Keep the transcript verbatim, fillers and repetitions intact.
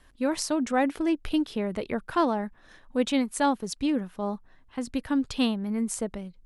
You're so dreadfully pink here that your color, which in itself is beautiful, has become tame and insipid.